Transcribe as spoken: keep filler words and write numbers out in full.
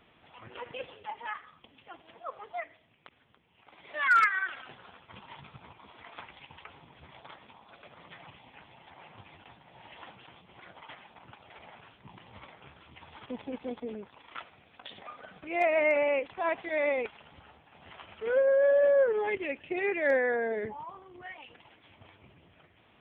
Yay, Patrick! Woo, like a cooter!